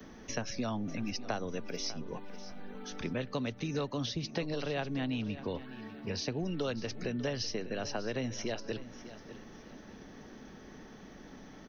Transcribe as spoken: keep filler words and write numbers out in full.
en estado depresivo. Su primer cometido consiste en el rearme anímico y el segundo en desprenderse de las adherencias del